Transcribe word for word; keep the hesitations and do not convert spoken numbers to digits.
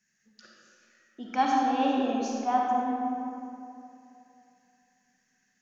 Ikasleei eskatzen